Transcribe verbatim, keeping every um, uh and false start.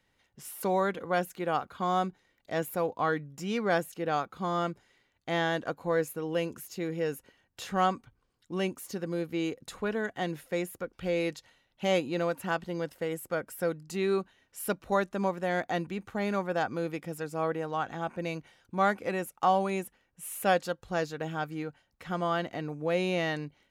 sword rescue dot com, S O R D rescue dot com. And, of course, the links to his Trump, links to the movie, Twitter and Facebook page. Hey, you know what's happening with Facebook, so do support them over there and be praying over that movie because there's already a lot happening. Mark, it is always such a pleasure to have you come on and weigh in